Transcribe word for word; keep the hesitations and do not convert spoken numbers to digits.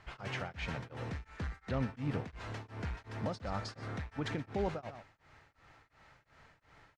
high traction ability. Dung beetle, musk oxen, which can pull about